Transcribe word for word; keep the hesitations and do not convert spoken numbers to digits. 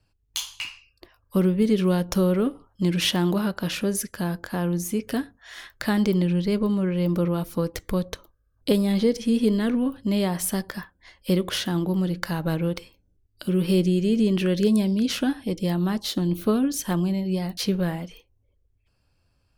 Orubiri rwa tooro nirushangwa aha kashozi ka Karuzika kandi nirureeba omu rurembo rwa Fort Portal. Enyanja eri haihi narwo n'eya Saka erikushangwa omuri Kabarore. Ruheriire irindiro ry'enyamaishwa erya Murchison Falls hamwe n'erya Kibale.